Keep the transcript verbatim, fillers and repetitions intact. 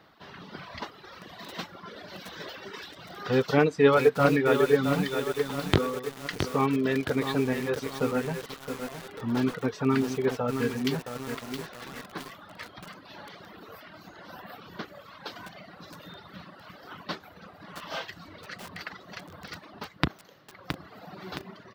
Friends ये वाले तार निकाले थे हमने निकाले हमने इसको हम मेन कनेक्शन देंगे सबसे पहले। तो मेन कनेक्शन हम इसी के साथ दे देंगे।